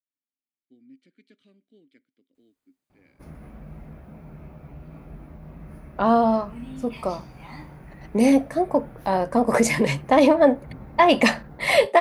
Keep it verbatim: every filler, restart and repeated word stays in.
こうめちゃくちゃ観光客とか多くって、ああ、そっか。ね、韓国、あ、韓国じゃない、台湾、タイか。